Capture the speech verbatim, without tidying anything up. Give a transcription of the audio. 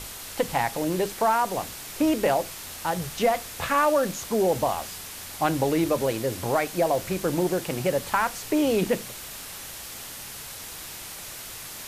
to tackling this problem. He built a jet-powered school bus. Unbelievably, this bright yellow peeper mover can hit a top speed